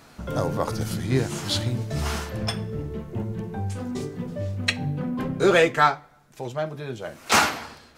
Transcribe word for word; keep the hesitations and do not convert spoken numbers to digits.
Nou, wacht even hier, misschien. Eureka! Volgens mij moet dit er zijn.